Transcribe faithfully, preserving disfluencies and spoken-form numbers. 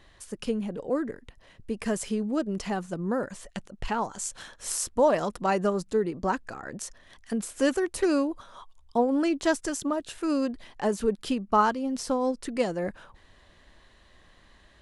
the king had ordered, because he wouldn't have the mirth at the palace spoilt by those dirty blackguards, and thither too only just as much food as would keep body and soul together